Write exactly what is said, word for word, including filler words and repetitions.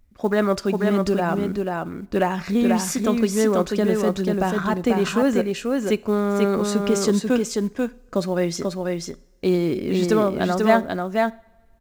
problème entre guillemets de la de la de la réussite entre guillemets, ou en tout cas le fait de ne pas rater les choses, les choses, c'est qu'on, c'est qu'on se questionne peu, questionne peu quand on réussit, quand on réussit. Et justement, à l'inverse, à l'inverse,